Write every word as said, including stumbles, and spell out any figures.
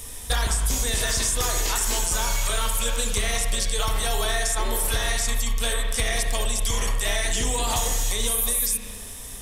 Dice, two bands, that shit slight. I smoke Zop, but I'm flipping gas. Bitch, get off your ass. I'm a flash if you play with cash. Police do the dash. You a hoe, and your niggas